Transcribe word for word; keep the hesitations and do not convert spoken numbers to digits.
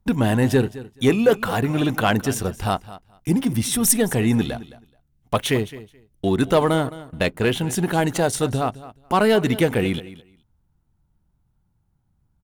Manager എല്ലാ കാര്യങ്ങളിലും കാണിച്ച ശ്രദ്ധ എനിക്ക് വിശ്വസിക്കാൻ കഴിയുന്നില്ല. പക്ഷേ ഒരു തവണ ഡെക്കറേഷൻസിന് കാണിച്ച അശ്രദ്ധ പറയാതിരിക്കാൻ കഴിയില്ല.